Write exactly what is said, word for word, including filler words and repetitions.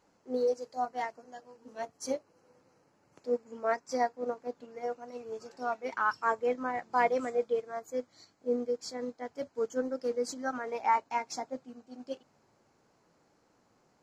নিয়ে যেতে হবে। এখন দেখো ঘুমাচ্ছে, তো ঘুমাচ্ছে এখন, ওকে তুলে ওখানে নিয়ে যেতে হবে। আগের বারে মানে দেড় মাসের ইঞ্জেকশনটাতে প্রচন্ড কেঁদেছিল, মানে একসাথে তিন তিনটে